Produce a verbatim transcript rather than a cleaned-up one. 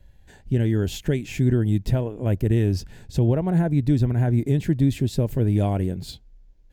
you know, you're a straight shooter and you tell it like it is. So what I'm going to have you do is I'm going to have you introduce yourself for the audience.